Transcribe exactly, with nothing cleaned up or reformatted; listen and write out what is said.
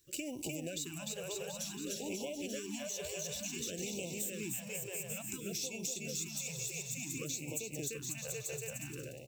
כן, כבינה שמה שעבר אינם עניינים שחשבים אני מעצמי, גם פירושים של מה שנמצאת יותר